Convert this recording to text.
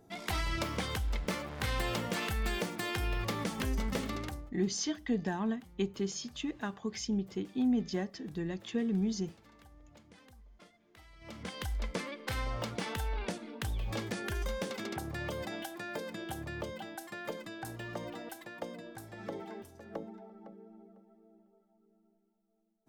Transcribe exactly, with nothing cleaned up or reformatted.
Le cirque d'Arles était situé à proximité immédiate de l'actuel musée.